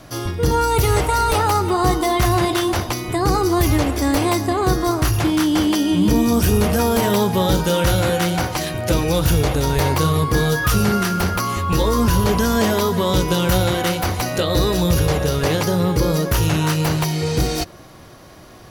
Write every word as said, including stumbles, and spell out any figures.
हृदय दब कि मो हृदय बदल